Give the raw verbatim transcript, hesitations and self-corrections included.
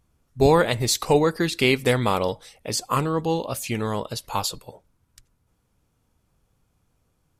Bohr and his co-workers gave their model as honorable a funeral as possible.